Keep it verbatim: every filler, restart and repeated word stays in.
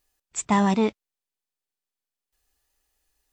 伝わる。